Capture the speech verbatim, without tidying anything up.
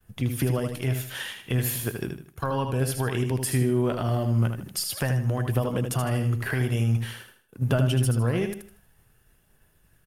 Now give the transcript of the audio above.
Do you feel like if if Pearl Abyss were able to um, spend more development time creating dungeons and raid?